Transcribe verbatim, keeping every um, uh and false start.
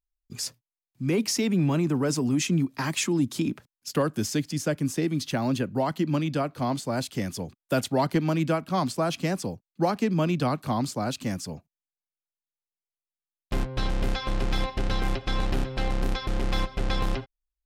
Make saving money the resolution you actually keep. Start the sixty second savings challenge at rocketmoney.com slash cancel. That's rocketmoney.com slash cancel. rocketmoney.com slash cancel.